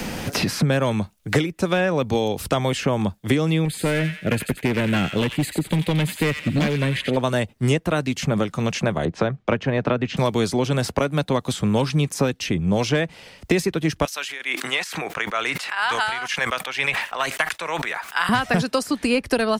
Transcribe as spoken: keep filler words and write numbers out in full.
smerom k Litve, lebo v tamojšom Vilniuse, respektíve na letisku v tomto meste, majú nainštalované netradičné veľkonočné vajce. Prečo netradičné? Lebo je zložené z predmetov, ako sú nožnice či nože. Tie si totiž pasažieri nesmú pribaliť Aha. do príručnej batožiny, ale aj tak to robia. Aha, takže to sú tie, ktoré vlastne